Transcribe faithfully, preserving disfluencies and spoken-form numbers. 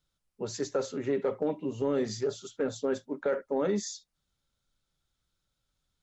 você está sujeito a contusões e a suspensões por cartões,